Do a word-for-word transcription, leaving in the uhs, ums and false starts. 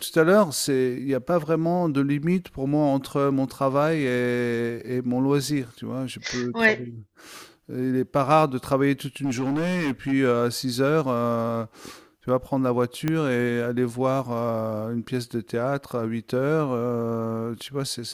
tout à l'heure, il n'y a pas vraiment de limite pour moi entre mon travail et, et mon loisir, tu vois. Je peux Ouais. travailler. Il n'est pas rare de travailler toute une journée et puis euh, à six heures, euh, tu vas prendre la voiture et aller voir euh, une pièce de théâtre à huit heures. Euh, tu vois, c'est